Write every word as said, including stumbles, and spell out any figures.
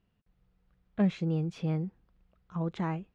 二十年前，敖宅